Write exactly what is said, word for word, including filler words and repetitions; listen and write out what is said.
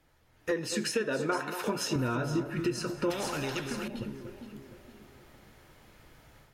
Elle succède à Marc Francina, député sortant Les Républicains.